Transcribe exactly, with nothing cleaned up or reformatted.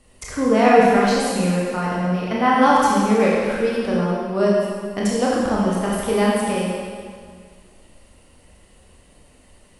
Cool air refreshes me, replied Emily, and I love to hear it creep along the woods and to look upon this dusky landscape.